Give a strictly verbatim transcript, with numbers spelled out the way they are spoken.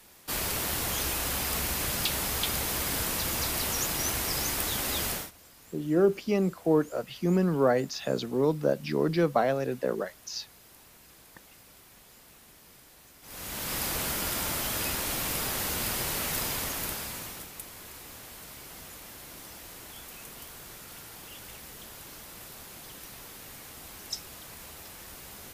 The European Court of Human Rights has ruled that Georgia violated their rights.